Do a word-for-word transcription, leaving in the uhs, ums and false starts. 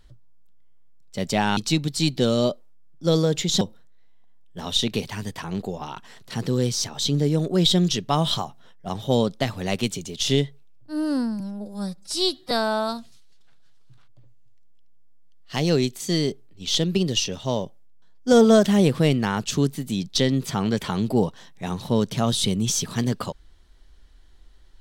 佳佳，你记不记得乐乐去上老师给他的糖果啊，他都会小心的用卫生纸包好，然后带回来给姐姐吃。嗯，我记得。还有一次你生病的时候，乐乐他也会拿出自己珍藏的糖果，然后挑选你喜欢的口。